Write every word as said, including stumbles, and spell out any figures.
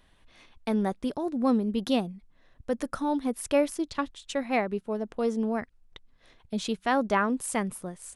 and let the old woman begin. But the comb had scarcely touched her hair before the poison worked, and she fell down senseless.